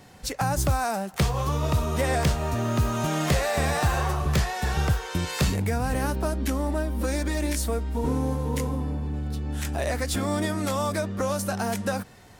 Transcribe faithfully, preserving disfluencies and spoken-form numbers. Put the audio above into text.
de asfalt. Yeah, yeah. Мне говорят, подумай, выбери свой путь, а я хочу немного просто отдохнуть.